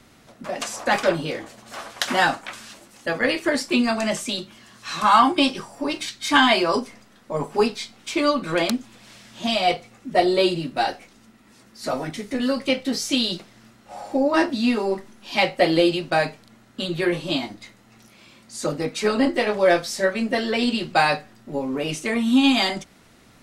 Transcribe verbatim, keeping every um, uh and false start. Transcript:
got stuck on here. Now, the very first thing I want to see how many, which child or which children had the ladybug. So I want you to look at to see who of you had the ladybug in your hand. So the children that were observing the ladybug will raise their hand.